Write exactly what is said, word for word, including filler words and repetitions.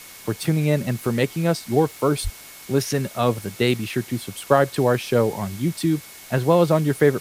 for tuning in and for making us your first listen of the day. Be sure to subscribe to our show on YouTube as well as on your favorite